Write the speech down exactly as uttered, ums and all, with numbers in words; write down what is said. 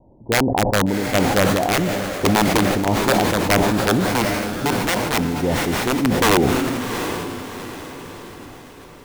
dan atau menentang kerajaan, pemimpin semasa atau parti politik berkaitan media sosial itu.